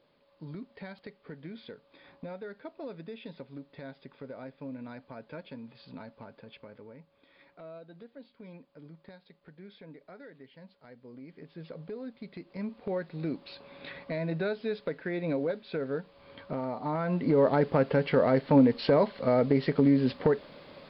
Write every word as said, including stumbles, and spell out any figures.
Looptastic Producer. Now there are a couple of editions of Looptastic for the iPhone and iPod Touch, and this is an iPod Touch, by the way. Uh, the difference between a Looptastic Producer and the other editions, I believe, is its ability to import loops. And it does this by creating a web server uh, on your iPod Touch or iPhone itself. Uh, basically uses port